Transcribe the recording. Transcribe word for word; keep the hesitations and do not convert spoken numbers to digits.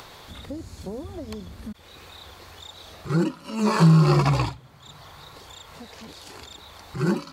Good boy. Okay.